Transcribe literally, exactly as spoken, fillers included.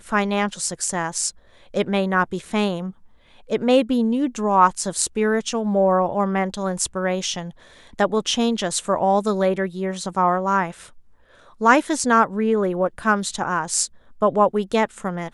financial success. It may not be fame. It may be new draughts of spiritual, moral, or mental inspiration that will change us for all the later years of our life. Life is not really what comes to us, but what we get from it.